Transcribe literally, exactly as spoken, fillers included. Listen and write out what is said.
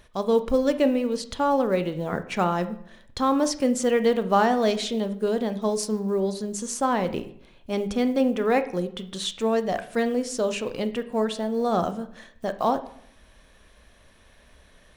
Although polygamy was tolerated in our tribe, Thomas considered it a violation of good and wholesome rules in society, intending directly to destroy that friendly social intercourse and love that ought